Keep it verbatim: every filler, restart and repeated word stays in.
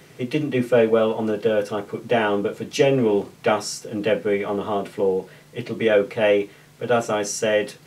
It didn't do very well on the dirt I put down, but for general dust and debris on a hard floor it'll be okay. But as I said,